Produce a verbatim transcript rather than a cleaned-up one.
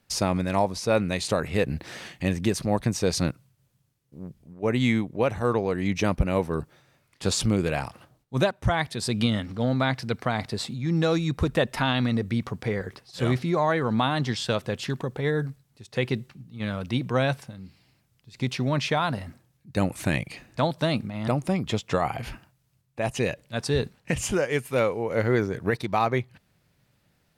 some, and then all of a sudden they start hitting and it gets more consistent. What are you, what hurdle are you jumping over to smooth it out? Well, that practice, again, going back to the practice, you know you put that time in to be prepared. So yeah. if you already remind yourself that you're prepared, just take it, you know, a deep breath and just get your one shot in. Don't think. Don't think, man. Don't think, just drive. That's it. That's it. It's the, it's the, who is it, Ricky Bobby?